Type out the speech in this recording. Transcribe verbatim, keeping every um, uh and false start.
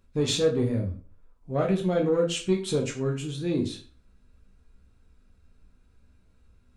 They said to him, "Why does my Lord speak such words as these?"